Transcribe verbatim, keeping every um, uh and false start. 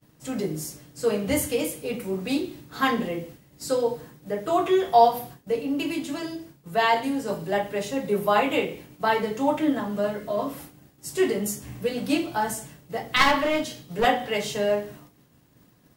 students. So in this case it would be one hundred. So the total of the individual values of blood pressure divided by the total number of students will give us the average blood pressure